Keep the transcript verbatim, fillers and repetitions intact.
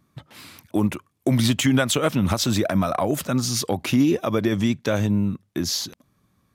Und um diese Türen dann zu öffnen, hast du sie einmal auf, dann ist es okay, aber der Weg dahin ist